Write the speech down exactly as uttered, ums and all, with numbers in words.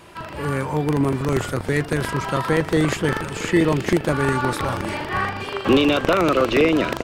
E, ogroman broj štafete, jer su štafete išle širom čitave Jugoslavije. Ni na dan rođenja